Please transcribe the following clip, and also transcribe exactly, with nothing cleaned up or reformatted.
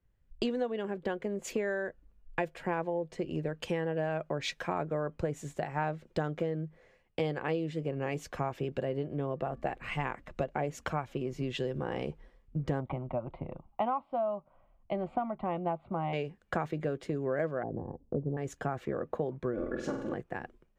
even though we don't have Dunkins here, I've traveled to either Canada or Chicago or places that have Dunkin', and I usually get an iced coffee, but I didn't know about that hack. But iced coffee is usually my Dunkin' go-to. And also, in the summertime, that's my coffee go-to wherever I'm at, with an iced coffee or a cold brew or something like that.